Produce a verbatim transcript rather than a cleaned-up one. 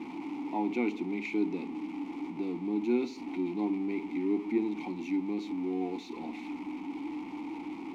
our judge to make sure that the mergers do not make European consumers worse off.